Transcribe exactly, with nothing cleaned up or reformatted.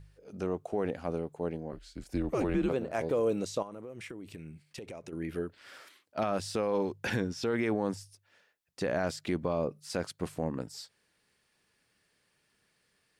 the recording, how the recording works. If the recording, well, a bit of an echo in the sauna, but I'm sure we can take out the reverb. Uh, so Sergey wants to ask you about sex performance.